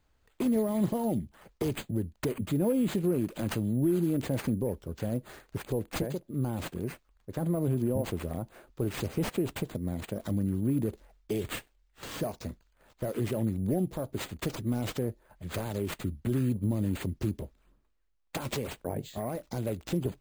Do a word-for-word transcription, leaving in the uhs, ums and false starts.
in your own home. It's ridiculous. Do you know what you should read? And it's a really interesting book, okay? It's called Ticketmasters. I can't remember who the authors are, but it's the history of Ticketmaster, and when you read it, it's shocking. There is only one purpose for Ticketmaster, and that is to bleed money from people. That's it. Right. All right? And they think of